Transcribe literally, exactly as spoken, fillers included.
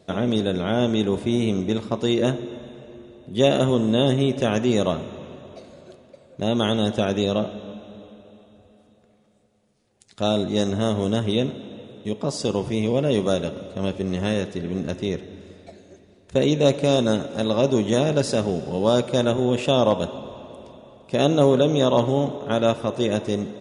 عمل العامل فيهم بالخطيئة جاءه الناهي تعذيرا. ما معنى تعذيرا؟ قال ينهاه نهيا يقصر فيه ولا يبالغ كما في النهاية لابن الأثير. فإذا كان الغد جالسه وواكله وشاربه كأنه لم يره على خطيئة